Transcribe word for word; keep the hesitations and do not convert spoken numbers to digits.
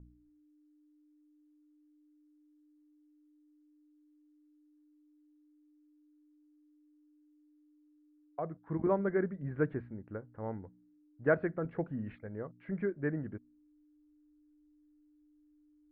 Abi Kurgulanma Garibi izle kesinlikle, tamam mı? Gerçekten çok iyi işleniyor. Çünkü dediğim gibi